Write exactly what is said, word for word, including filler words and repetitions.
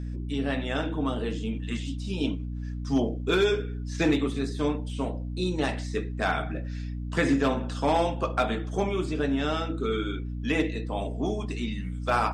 iranien comme un régime légitime. Pour eux, ces négociations sont inacceptables. Président Trump avait promis aux Iraniens que l'aide est en route et il va